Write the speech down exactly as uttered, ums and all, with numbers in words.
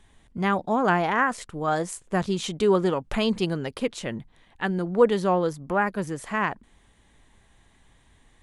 Now all I asked was that he should do a little painting in the kitchen, and the wood is all as black as his hat.